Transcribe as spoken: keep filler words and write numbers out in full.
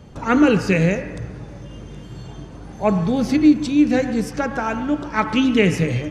अमल से है और दूसरी चीज़ है जिसका ताल्लुक़ अक़ीदे से है।